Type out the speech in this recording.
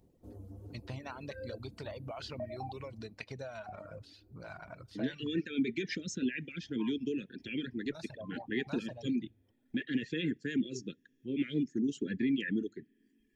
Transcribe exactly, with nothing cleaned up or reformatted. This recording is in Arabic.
انت هنا عندك لو جبت لعيب ب عشرة مليون دولار ده انت كده لا، فاهم هو انت ما بتجيبش اصلا لعيب ب عشرة مليون دولار، انت عمرك ما جبت مثلا ما ما جبت مثلا الارقام دي. ما انا فاهم فاهم قصدك، هو معاهم فلوس وقادرين يعملوا كده.